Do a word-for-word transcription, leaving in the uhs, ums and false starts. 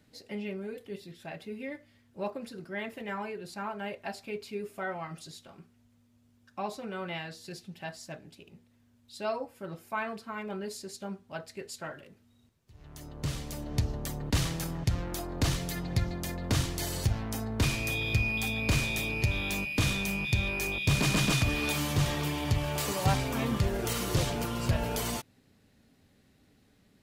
It's N J Mood three six five two here. Welcome to the grand finale of the Silent Night S K two fire alarm system, also known as System Test seventeen. So, for the final time on this system, let's get started.